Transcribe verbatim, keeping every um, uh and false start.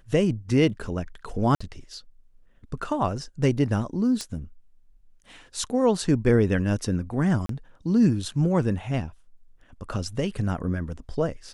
They did collect quantities because they did not lose them. Squirrels who bury their nuts in the ground lose more than half because they cannot remember the place.